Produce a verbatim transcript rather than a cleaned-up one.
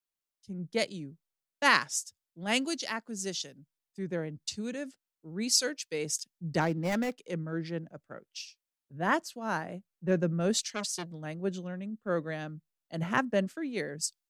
can get you fast language acquisition through their intuitive, research-based, dynamic immersion approach. That's why they're the most trusted language learning program and have been for years